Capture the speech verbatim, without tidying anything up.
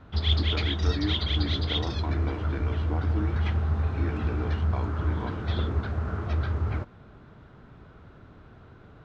Su territorio limitaba con los de los bártulos y el de los autrigones.